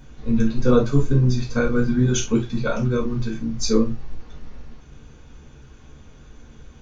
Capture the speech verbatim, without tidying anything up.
In der Literatur finden sich teilweise widersprüchliche Angaben und Definitionen.